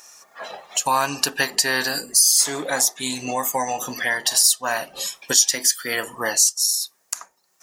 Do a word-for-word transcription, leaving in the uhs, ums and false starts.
Chuan depicted suit as being more formal compared to sweat, which takes creative risks.